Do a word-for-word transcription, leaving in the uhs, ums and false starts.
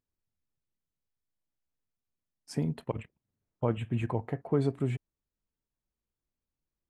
Sim, tu pode pode pedir qualquer coisa para o